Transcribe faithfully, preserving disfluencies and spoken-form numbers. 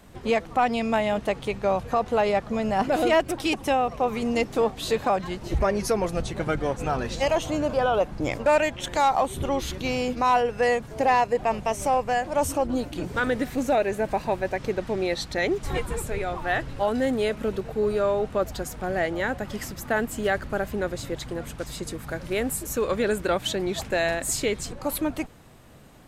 Jak panie mają takiego kopla jak my na kwiatki, to powinny tu przychodzić. Pani co można ciekawego znaleźć? Rośliny wieloletnie. Goryczka, ostróżki, malwy, trawy pampasowe, rozchodniki. Mamy dyfuzory zapachowe takie do pomieszczeń, świece sojowe. One nie produkują podczas palenia takich substancji jak parafinowe świeczki na przykład w sieciówkach, więc są o wiele zdrowsze niż te z sieci. Kosmetyki.